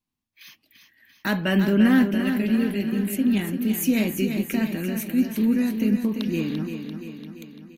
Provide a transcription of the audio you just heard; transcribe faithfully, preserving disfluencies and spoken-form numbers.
Abbandonata la carriera di insegnante, si è dedicata alla scrittura a tempo pieno.